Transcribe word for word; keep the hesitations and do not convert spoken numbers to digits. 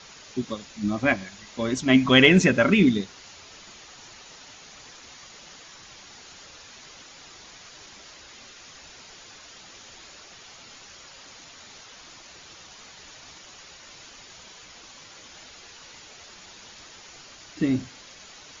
No sé, es una incoherencia terrible. Sí.